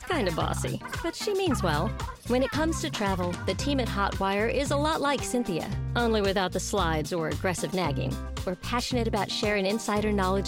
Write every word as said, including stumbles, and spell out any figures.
Kinda bossy, but she means well. When it comes to travel, the team at Hotwire is a lot like Cynthia, only without the slides or aggressive nagging. We're passionate about sharing insider knowledge